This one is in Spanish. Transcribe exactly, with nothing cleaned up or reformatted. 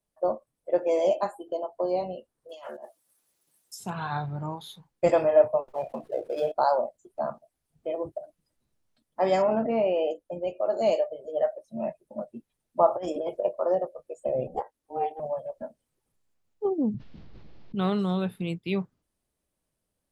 pero quedé así que no podía ni, ni hablar. Sabroso. Pero me lo comí completo y el pavo, chica, me gusta. Había uno que es de cordero, que dije la próxima vez que como aquí, voy a pedir este de cordero porque se ve bueno, bueno. bueno. No, no, definitivo.